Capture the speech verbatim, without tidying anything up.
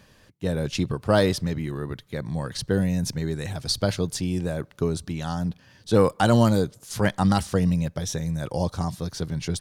get a cheaper price. Maybe you were able to get more experience. Maybe they have a specialty that goes beyond. So I don't want to, fra- I'm not framing it by saying that all conflicts of interest